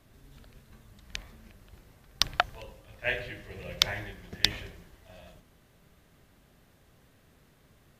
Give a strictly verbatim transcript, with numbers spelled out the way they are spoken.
Well, thank you for the kind invitation. Uh,